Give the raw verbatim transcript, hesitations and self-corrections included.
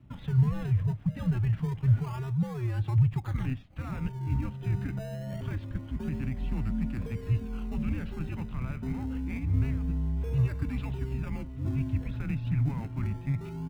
Se moi, je m'en foutais, on avait le choix entre une foire à la main et un sandwich au café. Stan, ignores-tu que presque toutes les élections depuis qu'elles existent ont donné à choisir entre un lavement et une merde. Il n'y a que des gens suffisamment pourris qui puissent aller si loin en politique.